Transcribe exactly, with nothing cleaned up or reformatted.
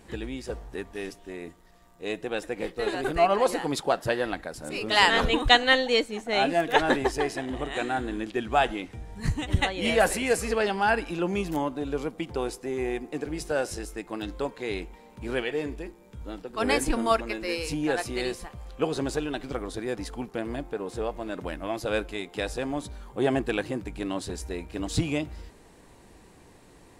Televisa, este, eh, T V Azteca y todo eso. Dije, no, no, lo voy a hacer con mis cuates allá en la casa. Sí, entonces, claro, en Canal dieciséis. Allá en el Canal dieciséis, en el mejor canal, en el del Valle. El Valle y así, así se va a llamar, y lo mismo, les repito, este, entrevistas este, con el toque irreverente. Con, el toque con irreverente, ese humor con, con que te sí, caracteriza. Así es. Luego se me sale una que otra grosería, discúlpenme, pero se va a poner bueno. Vamos a ver qué, qué hacemos. Obviamente la gente que nos, este, que nos sigue,